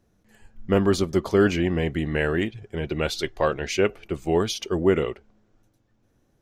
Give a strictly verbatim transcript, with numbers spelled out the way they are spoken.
Members of the clergy may be married, in a domestic partnership, divorced, or widowed.